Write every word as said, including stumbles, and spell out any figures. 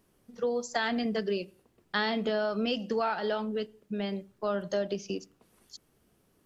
throw sand in the grave and uh, make dua along with men for the deceased.